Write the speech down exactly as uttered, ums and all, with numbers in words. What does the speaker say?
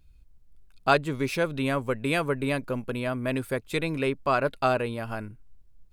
ਅੱਜ ਵਿਸ਼ਵ ਦੀਆਂ ਵੱਡੀਆਂ ਵੱਡੀਆਂ ਕੰਪਨੀਆਂ ਮੈਨੂਫੈਕਚਰਿੰਗ ਲਈ ਭਾਰਤ ਆ ਰਹੀਆਂ ਹਨ।